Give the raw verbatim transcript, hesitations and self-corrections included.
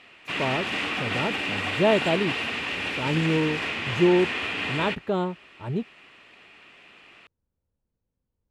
वाचपाक सदांच मज्जा येताली. काणयो, जोक, नाटकां आनी